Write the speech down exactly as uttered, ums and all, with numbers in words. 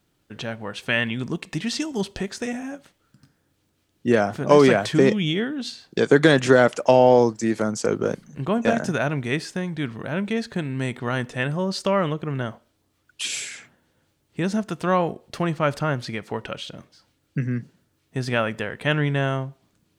a Jaguars fan. You look. Did you see all those picks they have? Yeah. For the next, oh yeah. Like two they, years. Yeah, they're gonna draft all defense. I bet. And going yeah. back to the Adam Gase thing, dude. Adam Gase couldn't make Ryan Tannehill a star, and look at him now. He doesn't have to throw twenty-five times to get four touchdowns. Mm-hmm. He has a guy like Derrick Henry now.